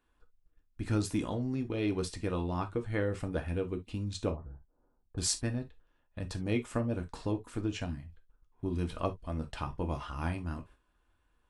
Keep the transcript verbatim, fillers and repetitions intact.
because the only way was to get a lock of hair from the head of a king's daughter, to spin it, and to make from it a cloak for the giant, who lived up on the top of a high mountain.